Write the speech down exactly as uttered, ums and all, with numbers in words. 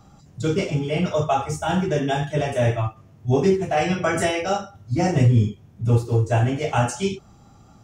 जो कि इंग्लैंड और पाकिस्तान के दरमियान खेला जाएगा, वो भी खटाई में पड़ जाएगा या नहीं? दोस्तों जानेंगे आज की